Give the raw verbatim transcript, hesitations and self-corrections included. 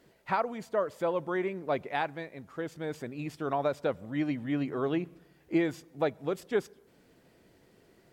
How do we start celebrating like Advent and Christmas and Easter and all that stuff really, really early? Is like, let's just